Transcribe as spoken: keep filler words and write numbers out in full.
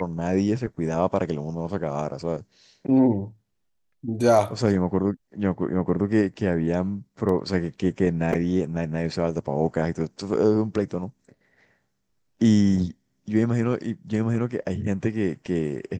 nadie se cuidaba para que el mundo no se acabara, ¿sabes? Mm, O ya. sea, yo me acuerdo, yo, me acu- yo me acuerdo que, que habían, pro- o sea, que, que, que nadie, nadie, nadie usaba el tapabocas y todo, esto fue un pleito, ¿no? Y yo imagino, y yo imagino que hay gente que, que